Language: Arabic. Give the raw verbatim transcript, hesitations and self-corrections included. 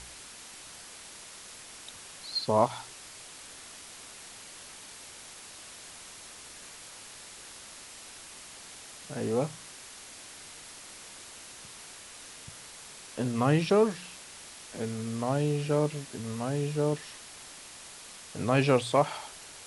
صح. ايوه. النيجر النيجر النيجر النيجر صح.